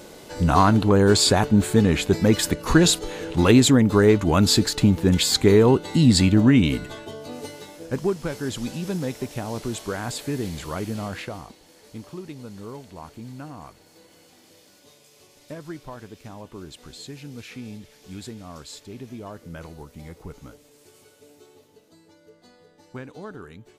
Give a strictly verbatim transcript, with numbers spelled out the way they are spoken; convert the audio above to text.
Non-glare satin finish that makes the crisp, laser-engraved one sixteenth inch scale easy to read. At Woodpeckers, we even make the caliper's brass fittings right in our shop, including the knurled locking knob. Every part of the caliper is precision machined using our state-of-the-art metalworking equipment. When ordering,